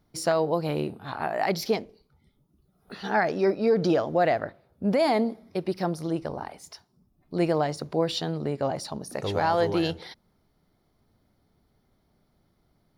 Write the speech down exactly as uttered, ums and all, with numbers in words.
So, okay, I, I just can't, all right, your, your deal, whatever. Then it becomes legalized. Legalized abortion, legalized homosexuality.